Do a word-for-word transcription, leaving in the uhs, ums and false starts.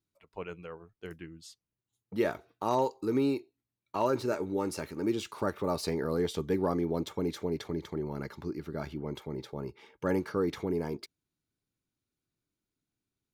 to put in their their dues. Yeah, I'll let me I'll answer that in one second. Let me just correct what I was saying earlier. So Big Ramy won twenty twenty, twenty twenty-one. I completely forgot he won twenty twenty. Brandon Curry twenty nineteen.